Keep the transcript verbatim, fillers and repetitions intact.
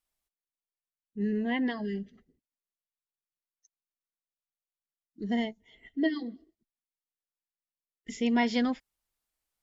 Não é não, é. É. Não, você imagina.